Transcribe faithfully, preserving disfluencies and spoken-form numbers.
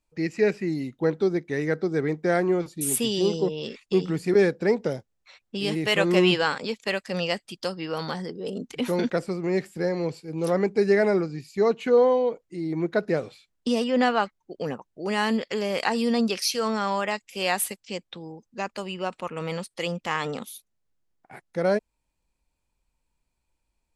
noticias y cuentos de que hay gatos de veinte años y veinticinco, Sí, y, inclusive de treinta. y yo Y espero que son, vivan, yo espero que mis gatitos vivan más de veinte. son casos muy extremos. Eh, Normalmente llegan a los dieciocho y muy cateados. Y hay una vacu- una vacuna, le- hay una inyección ahora que hace que tu gato viva por lo menos treinta años. Ah, caray.